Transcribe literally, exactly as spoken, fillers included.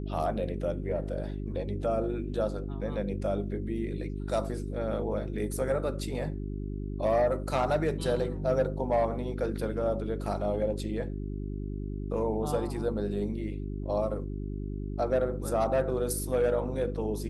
हाँ नैनीताल भी आता है, नैनीताल जा सकते हैं, हाँ। नैनीताल पे भी लाइक काफी अ, वो है, लेक्स वगैरह तो अच्छी हैं। और खाना भी अच्छा है, लाइक हम्म। अगर कुमाऊनी कल्चर का तुझे खाना वगैरह चाहिए तो वो सारी चीजें हाँ। मिल जाएंगी। और अगर वही। ज्यादा टूरिस्ट वगैरह होंगे तो उसी